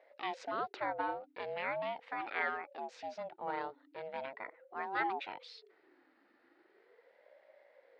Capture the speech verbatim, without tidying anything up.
Add small turbo and marinate for an hour in seasoned oil and vinegar or lemon juice.